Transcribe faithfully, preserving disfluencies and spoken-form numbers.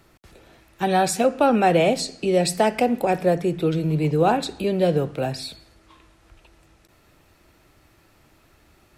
En el seu palmarès hi destaquen quatre títols individuals i un de dobles.